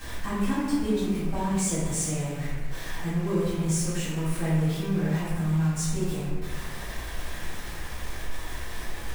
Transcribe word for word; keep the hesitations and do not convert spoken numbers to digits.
"I've come to bid you goodbye," said the sailor, and Wood, in his sociable, friendly humor, had gone on speaking.